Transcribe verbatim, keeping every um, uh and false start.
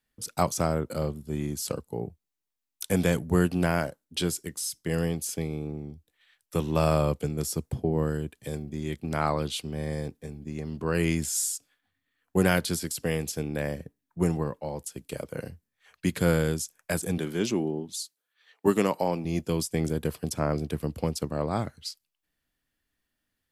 outside of the circle, and that we're not just experiencing the love and the support and the acknowledgement and the embrace. We're not just experiencing that when we're all together, because as individuals, we're going to all need those things at different times and different points of our lives.